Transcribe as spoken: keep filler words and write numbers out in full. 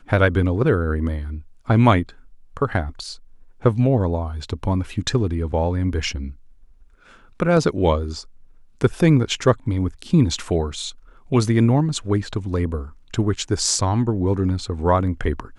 Had I been a literary man, I might, perhaps, have moralized upon the futility of all ambition. But as it was, the thing that struck me with keenest force was the enormous waste of labor to which this somber wilderness of rotting paper